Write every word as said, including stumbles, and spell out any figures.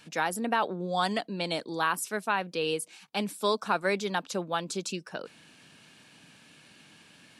dries in about one minute, lasts for five days, and full coverage in up to one to two coats.